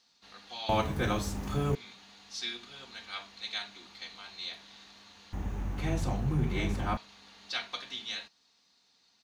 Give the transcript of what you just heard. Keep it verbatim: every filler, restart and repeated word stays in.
พอถ้าเกิดเราเพิ่มซื้อเพิ่มนะครับในการดูดไขมันเนี่ยแค่ สองหมื่น เองครับจากปกติเนี่ย